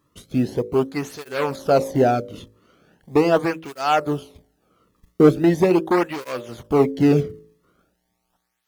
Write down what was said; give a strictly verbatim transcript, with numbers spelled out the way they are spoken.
justiça, porque serão saciados. Bem-aventurados os misericordiosos, porque